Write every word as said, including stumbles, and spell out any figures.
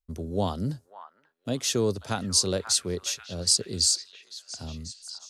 Number one, make sure the pattern select switch uh, is um,